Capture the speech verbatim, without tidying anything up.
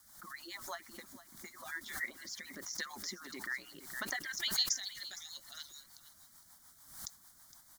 grieve like the, like the larger industry, but still to a degree. But that does make me excited about